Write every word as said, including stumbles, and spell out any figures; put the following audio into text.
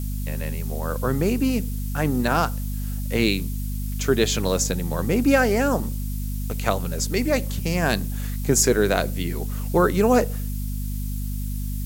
in anymore. Or maybe I'm not a traditionalist anymore. Maybe I am a Calvinist. Maybe I can consider that view. Or you know what?